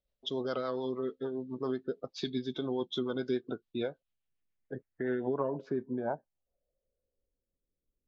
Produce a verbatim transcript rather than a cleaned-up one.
Watch वगैरह, और अ, मतलब एक अच्छी डिजिटल वॉच मैंने देख रखी है। एक वो राउंड शेप में है।